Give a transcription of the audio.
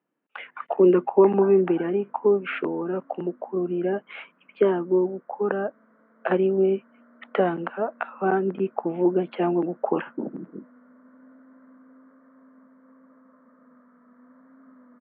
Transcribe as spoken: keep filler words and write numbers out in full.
akunda kuba mubi imbere ariko bishobora kumukururira ibyago kuko ari we utanga abandi kuvuga cyangwa gukora